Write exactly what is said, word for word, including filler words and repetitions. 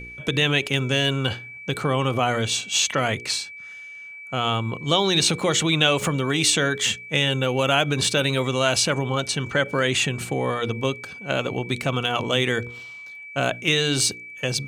epidemic and then the coronavirus strikes. Um, loneliness, of course, we know from the research and uh, what I've been studying over the last several months in preparation for the book uh, that will be coming out later, uh, is as